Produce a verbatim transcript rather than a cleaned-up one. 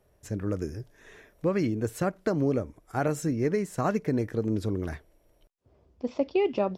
சென்றுள்ளது. பவி, இந்த சட்ட மூலம் அரசு எதை சாதிக்க நினைக்கிறதுன்னு சொல்லுங்களேன். The Secure Jobs